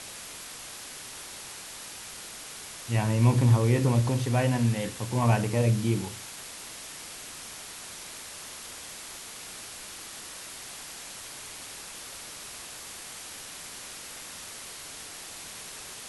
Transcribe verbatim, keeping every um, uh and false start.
يعني ممكن هويته ما تكونش باينة ان الحكومة بعد كده تجيبه.